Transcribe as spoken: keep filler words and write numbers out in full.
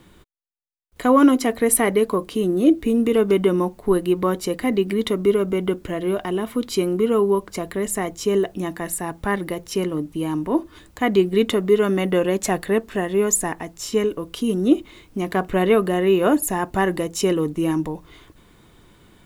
Kawuono chakre saa adek okinyi piny biro bedo mokue gi boche ka digri to biro bedo prariyo alafu chieng' biro wuok chakre saa achiel nyaka saa apar gachiel odhiambo ka digri to biro medore chakre prariyo saa achiel okinyi nyaka prariyo gariyo saa apar gachiel odhiambo.